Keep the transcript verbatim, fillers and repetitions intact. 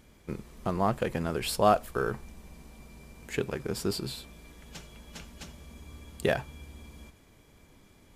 unlock like another slot for shit like this. This is, yeah.